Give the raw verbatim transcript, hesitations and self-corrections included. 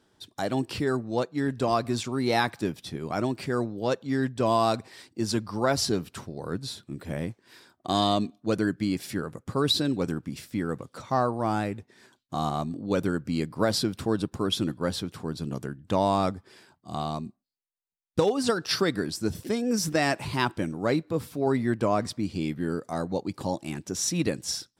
I don't care what your dog is reactive to. I don't care what your dog is aggressive towards, okay? Um, whether it be fear of a person, whether it be fear of a car ride, um, whether it be aggressive towards a person, aggressive towards another dog. Um, those are triggers. The things that happen right before your dog's behavior are what we call antecedents,